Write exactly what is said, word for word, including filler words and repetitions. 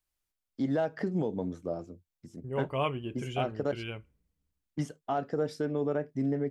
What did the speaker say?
İlla kız mı olmamız lazım bizim? Ha? Yok abi, Biz getireceğim arkadaş getireceğim. biz arkadaşların olarak dinlemek